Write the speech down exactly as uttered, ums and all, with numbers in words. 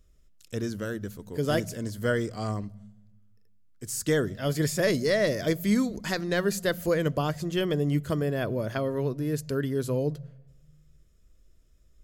It is very difficult. And, I, it's, and it's very, um, it's scary. I was going to say, yeah. If you have never stepped foot in a boxing gym and then you come in at what, however old he is, thirty years old,